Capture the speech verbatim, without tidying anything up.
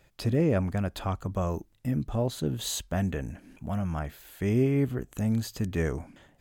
Today I'm going to talk about impulsive spending, one of my favorite things to do.